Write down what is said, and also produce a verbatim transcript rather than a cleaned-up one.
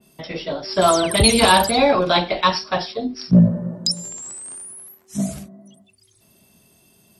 Drusilla. So if any of you out there would like to ask questions.